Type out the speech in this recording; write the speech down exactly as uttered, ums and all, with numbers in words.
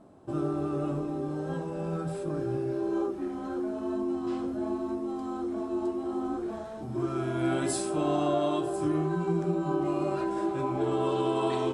Words fall through and all